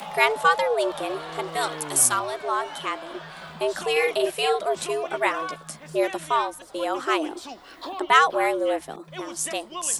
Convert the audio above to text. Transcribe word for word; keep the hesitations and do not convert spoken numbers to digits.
Grandfather Lincoln had built a solid log cabin and cleared a field or two around it, near the falls of the Ohio, about where Louisville now stands.